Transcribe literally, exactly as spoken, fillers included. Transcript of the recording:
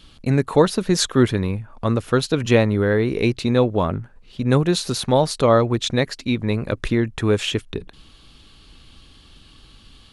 In the course of his scrutiny, on the first of January eighteen oh one, he noticed a small star which next evening appeared to have shifted.